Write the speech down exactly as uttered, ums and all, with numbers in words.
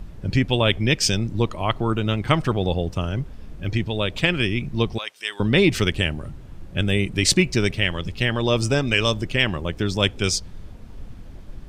And people like Nixon look awkward and uncomfortable the whole time. And people like Kennedy look like they were made for the camera. And they, they speak to the camera. The camera loves them. They love the camera. Like there's like this